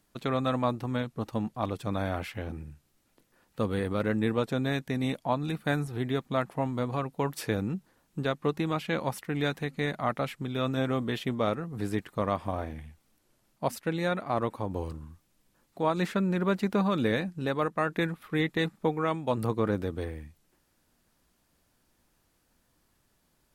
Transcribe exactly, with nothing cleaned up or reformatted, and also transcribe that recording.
প্রচারণার মাধ্যমে প্রথম আলোচনায় আসেন। তবে এবারের নির্বাচনে তিনি অনলিফ্যান্স ভিডিও প্ল্যাটফর্ম ব্যবহার করছেন, যা প্রতি মাসে অস্ট্রেলিয়া থেকে আটাশ মিলিয়নেরও বেশি বার ভিজিট করা হয়। অস্ট্রেলিয়ার আরও খবর, কোয়ালিশন নির্বাচিত হলে লেবার পার্টির ফ্রি টেক প্রোগ্রাম বন্ধ করে দেবে।